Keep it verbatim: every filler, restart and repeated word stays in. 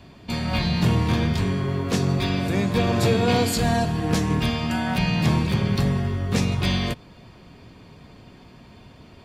Think I'm just happy.